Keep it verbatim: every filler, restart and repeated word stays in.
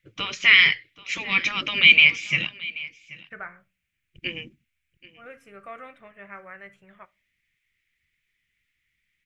都现在出国之后都没联系了，是吧？嗯嗯，我有几个高中同学还玩的挺好。